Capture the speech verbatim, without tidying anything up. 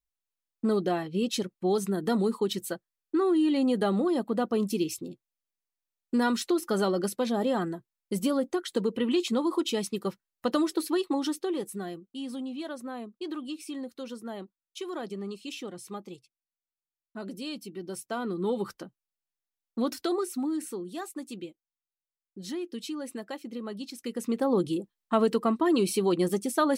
Ну да, вечер, поздно, домой хочется. Ну или не домой, а куда поинтереснее. Нам что сказала госпожа Арианна? Сделать так, чтобы привлечь новых участников, потому что своих мы уже сто лет знаем, и из универа знаем, и других сильных тоже знаем. Чего ради на них еще раз смотреть? А где я тебе достану новых-то? Вот в том и смысл, ясно тебе? Джейд училась на кафедре магической косметологии, а в эту компанию сегодня затесалась